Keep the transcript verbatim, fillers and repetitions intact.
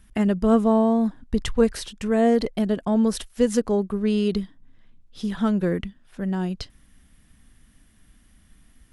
And above all, betwixt dread and an almost physical greed, he hungered for night.